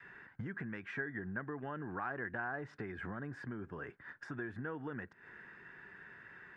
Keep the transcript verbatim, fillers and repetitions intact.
You can make sure your number one ride or die stays running smoothly, so there's no limit